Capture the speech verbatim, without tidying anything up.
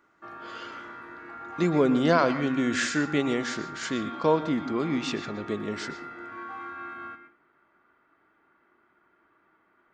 利沃尼亚韵律诗编年史是以高地德语写成的编年史。